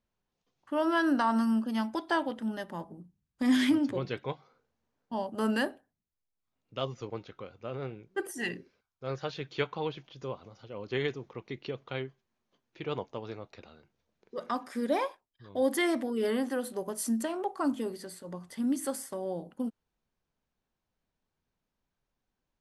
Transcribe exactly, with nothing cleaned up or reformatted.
그러면 나는 그냥 꽃 달고 동네 바보. 그냥 아, 두 행복. 번째 거? 어, 너는? 나도 두 번째 거야. 나는, 그치? 나는 사실 기억하고 싶지도 않아. 사실 어제에도 그렇게 기억할 필요는 없다고 생각해, 나는. 아, 그래? 어, 어제 뭐 예를 들어서 너가 진짜 행복한 기억 있었어. 막 재밌었어. 그럼